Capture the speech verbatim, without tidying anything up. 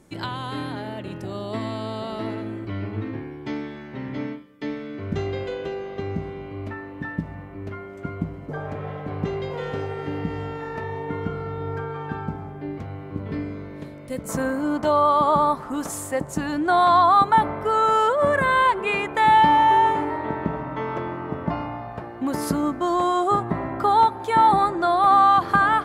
ありと鉄道敷設の枕木で結ぶ故郷の